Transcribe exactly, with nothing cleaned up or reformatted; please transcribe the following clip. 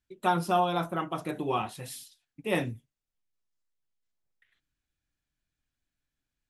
cansado de las trampas que tú haces. ¿Entiendes?